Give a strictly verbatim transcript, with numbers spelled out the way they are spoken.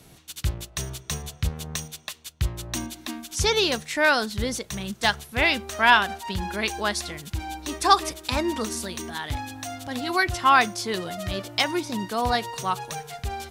City of Churro's visit made Duck very proud of being Great Western. He talked endlessly about it, but he worked hard too and made everything go like clockwork.